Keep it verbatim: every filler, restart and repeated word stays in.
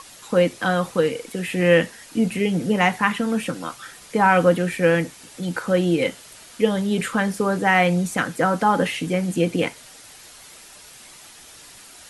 回呃回就是预知你未来发生了什么。第二个就是你可以任意穿梭在你想交到的时间节点。